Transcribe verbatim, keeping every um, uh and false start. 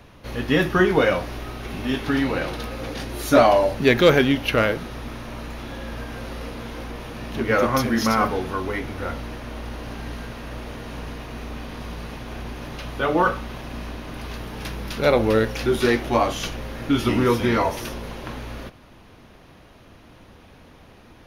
It did pretty well. It did pretty well. So yeah, go ahead. You try it. We got a hungry mob over waiting to. That work? That'll work. This is A plus. This is the real deal.